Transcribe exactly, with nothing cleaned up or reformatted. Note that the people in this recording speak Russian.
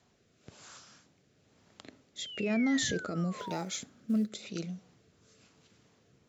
шпионаж и камуфляж мультфильм